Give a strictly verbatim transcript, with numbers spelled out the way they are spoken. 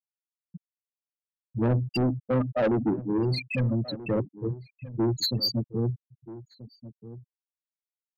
One two one allez de gauche, quarante-quatre, deux cent cinquante, deux cent cinquante.